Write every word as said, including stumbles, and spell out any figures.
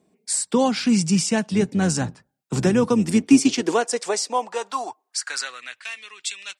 «Сто шестьдесят лет назад, в далеком две тысячи двадцать восьмом году», сказала на камеру темнокожая